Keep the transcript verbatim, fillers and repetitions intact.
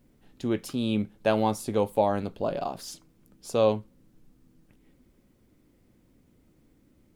to a team that wants to go far in the playoffs. So